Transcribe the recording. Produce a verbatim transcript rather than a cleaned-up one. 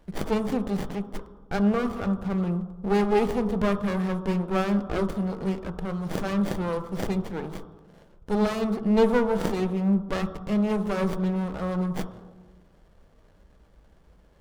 Extensive district and North and Coming, where wheat and tobacco have been grown alternately upon the same soil for centuries, the land never receiving back any of those mineral elements